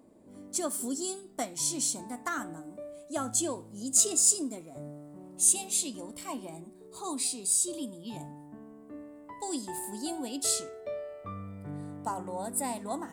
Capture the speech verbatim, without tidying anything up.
这福音本是神的大能，要救一切信的人，先是犹太人，后是希利尼人，不以福音为耻。保罗在罗马